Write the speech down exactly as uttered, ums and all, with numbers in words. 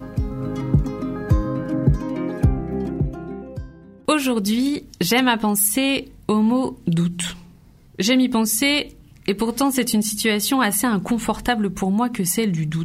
Aujourd'hui, j'aime à penser au mot « doute ». J'aime y penser, et pourtant c'est une situation assez inconfortable pour moi que celle du doute.